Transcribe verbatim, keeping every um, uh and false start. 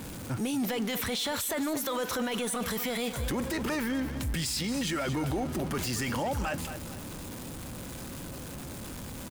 Mais une vague de fraîcheur s'annonce dans votre magasin préféré. Tout est prévu. Piscine, jeux à gogo pour petits et grands, mat...